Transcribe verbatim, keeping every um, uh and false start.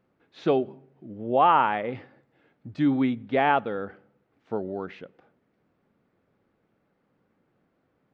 So why do we gather for worship?